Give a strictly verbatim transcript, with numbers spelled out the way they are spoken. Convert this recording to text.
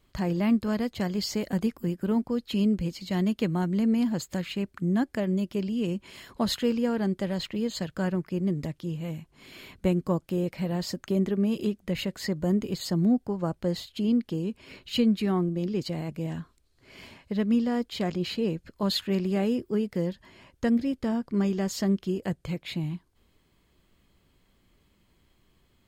Thailand द्वारा चालीस से अधिक उइगुरों को चीन भेजे जाने के मामले में हस्तक्षेप न करने के लिए ऑस्ट्रेलिया और अंतर्राष्ट्रीय सरकारों की निंदा की है। बैंकॉक के एक हिरासत केंद्र में एक दशक से बंद इस समूह को वापस चीन के शिनजियांग में ले जाया गया। रमीला चालीशेव ऑस्ट्रेलियाई उइगर तंगरी ताक महिला संघ की अध्यक्ष हैं।